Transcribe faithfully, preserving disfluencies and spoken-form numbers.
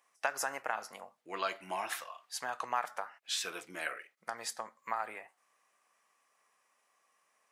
tak zaneprázdnil. We're like Martha. Sme ako Marta. Instead of Mary. Namiesto Márie.